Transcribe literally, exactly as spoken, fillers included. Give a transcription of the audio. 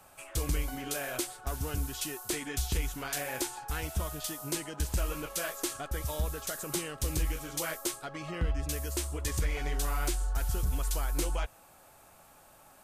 Don't make me laugh, I run the shit, they just chase my ass. I ain't talking shit, nigga, just telling the facts. I think all the tracks I'm hearing from niggas is whack. I be hearing these niggas, what they saying they rhyme. I took my spot, nobody